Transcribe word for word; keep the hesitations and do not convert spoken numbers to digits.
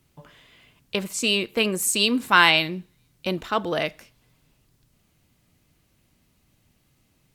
if see, things seem fine in public,